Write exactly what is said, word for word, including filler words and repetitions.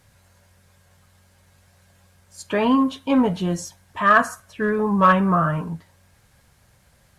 Strange images passed through my mind.